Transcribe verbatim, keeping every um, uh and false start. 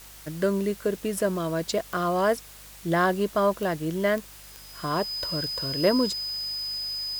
दंगली करपी जमावाचे आवाज लागीं पावंक लागिल्ल्यान हात थरथरले म्हजे.